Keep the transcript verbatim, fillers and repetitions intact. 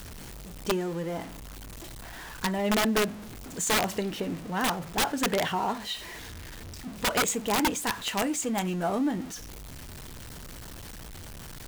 deal with it. And I remember sort of thinking, wow, that was a bit harsh. But it's again, it's that choice in any moment.